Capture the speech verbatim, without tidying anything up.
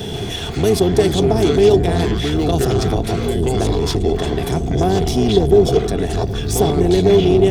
ไม่สนใจคำใบ้ไม่ต้องการก็ฟังเฉพาะคำพูดได้เช่นเดียวกันนะครับมาที่เลเวลหกกันนะครับสอบในเลเวลนี้เนี่ย